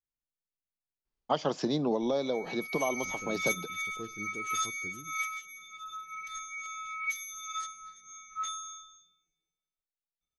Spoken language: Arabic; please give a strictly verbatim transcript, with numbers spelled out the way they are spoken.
عشر سنين والله لو حذفت له على انت المصحف ما يصدق. انت كويس ان انت قلت الخط دي.